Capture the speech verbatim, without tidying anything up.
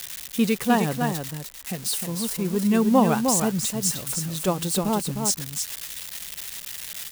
He declared, he declared that, that henceforth he would no more absent himself from his daughter's apartments.